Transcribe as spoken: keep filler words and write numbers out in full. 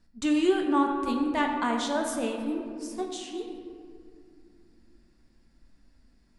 Do you not think that I shall save him? Said she.